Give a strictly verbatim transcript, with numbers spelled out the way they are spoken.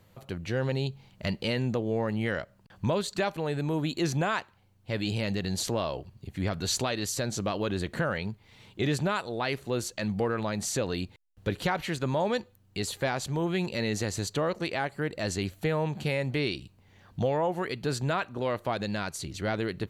of Germany and end the war in Europe. Most definitely, the movie is not heavy-handed and slow, if you have the slightest sense about what is occurring. It is not lifeless and borderline silly, but captures the moment, is fast-moving, and is as historically accurate as a film can be. Moreover, it does not glorify the Nazis. Rather, it